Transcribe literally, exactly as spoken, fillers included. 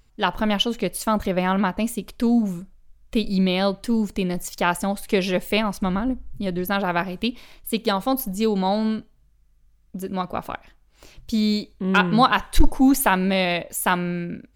la première chose que tu fais en te réveillant le matin, c'est que tu ouvres tes emails, tu ouvres tes notifications. Ce que je fais en ce moment, là, il y a deux ans, j'avais arrêté, c'est qu'en fond, tu dis au monde, dites-moi quoi faire. Puis, mm. à, moi, à tout coup, ça me, ça me,